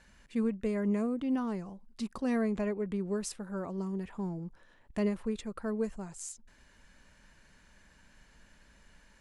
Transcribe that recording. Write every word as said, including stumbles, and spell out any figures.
She would bear no denial, declaring that it would be worse for her alone at home than if we took her with us.